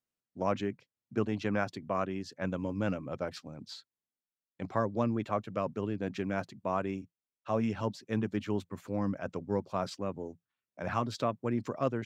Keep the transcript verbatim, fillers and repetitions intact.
logic, building gymnastic bodies, and the momentum of excellence. In part one, we talked about building a gymnastic body, how he helps individuals perform at the world-class level, and how to stop waiting for others